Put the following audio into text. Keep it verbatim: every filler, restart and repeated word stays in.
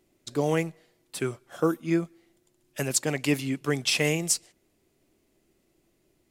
is going to hurt you and that's going to give you, bring chains,